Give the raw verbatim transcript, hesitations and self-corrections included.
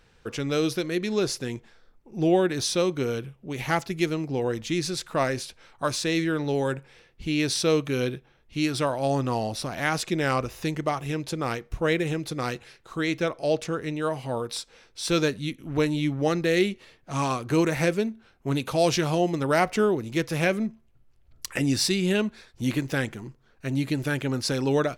And those that may be listening, Lord is so good. We have to give him glory. Jesus Christ, our Savior and Lord, he is so good. He is our all in all. So I ask you now to think about him tonight. Pray to him tonight. Create that altar in your hearts so that you, when you one day uh, go to heaven, when he calls you home in the rapture, when you get to heaven and you see him, you can thank him. And you can thank him and say, Lord,